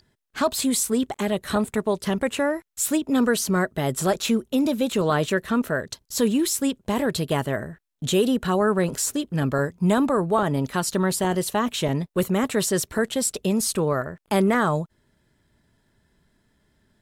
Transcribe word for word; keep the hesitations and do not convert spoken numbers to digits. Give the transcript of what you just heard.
helps you sleep at a comfortable temperature. Sleep Number Smart Beds let you individualize your comfort so you sleep better together. J D Power ranks Sleep Number number one in customer satisfaction with mattresses purchased in-store. And now,